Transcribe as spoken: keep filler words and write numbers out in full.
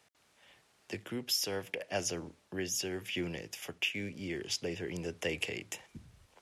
The group served as a reserve unit for two years later in the decade.